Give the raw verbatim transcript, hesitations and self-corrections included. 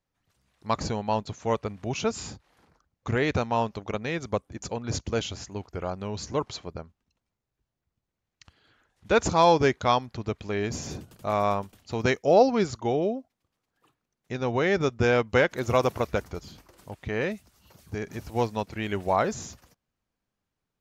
maximum amount of fort and bushes. Great amount of grenades, but it's only splashes. Look, there are no slurps for them. That's how they come to the place. Um, so they always go in a way that their back is rather protected. Okay, they, it was not really wise.